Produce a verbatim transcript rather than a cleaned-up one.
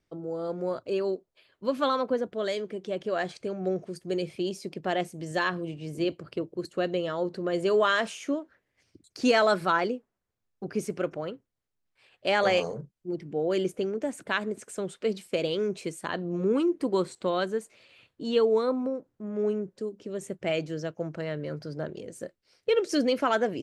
Amo, amo. Eu vou falar uma coisa polêmica, que é que eu acho que tem um bom custo-benefício, que parece bizarro de dizer, porque o custo é bem alto, mas eu acho que ela vale o que se propõe. Ela é Aham. muito boa, eles têm muitas carnes que são super diferentes, sabe? Muito gostosas. E eu amo muito que você pede os acompanhamentos na mesa. E eu não preciso nem falar da